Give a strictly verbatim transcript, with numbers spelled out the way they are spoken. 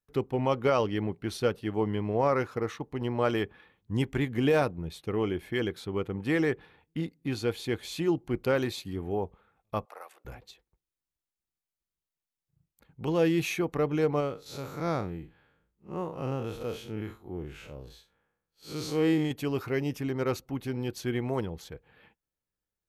кто помогал ему писать его мемуары, хорошо понимали неприглядность роли Феликса в этом деле и изо всех сил пытались его оправдать. Была еще проблема с охраной, но она легко решалась. Со своими телохранителями Распутин не церемонился.